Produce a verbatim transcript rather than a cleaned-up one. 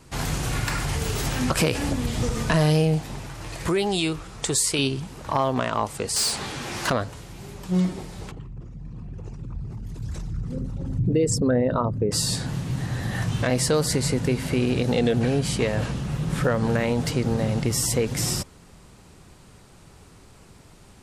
Okay, I bring you to see all my office. Come on. This is my office. I saw C C T V in Indonesia from nineteen ninety-six.